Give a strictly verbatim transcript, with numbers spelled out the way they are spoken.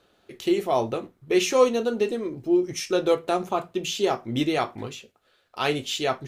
Keyif aldım. beşi oynadım dedim bu üç ile dörtten farklı bir şey yapmış. Biri yapmış. Aynı kişi yapmış